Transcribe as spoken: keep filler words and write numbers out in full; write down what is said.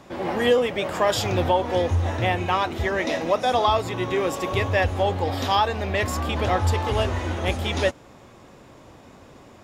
really be crushing the vocal and not hearing it. And what that allows you to do is to get that vocal hot in the mix, keep it articulate, and keep it